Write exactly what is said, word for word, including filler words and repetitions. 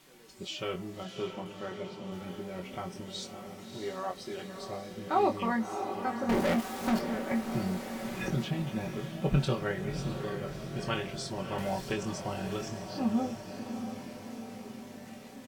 The show back to the point where I guess when we're going to be there, Wisconsin's, uh, we are obviously on your side. Oh, of course. Absolutely. Absolutely. Hmm. It's been changing that, but up until very recently, it's managed to somewhat more business-minded listeners. Mm-hmm.